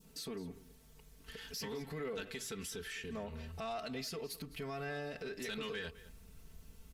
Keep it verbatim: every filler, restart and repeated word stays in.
sorů. Si no, konkurujou. Taky jsem se všiml. No. A nejsou odstupňované... Cenově. Jako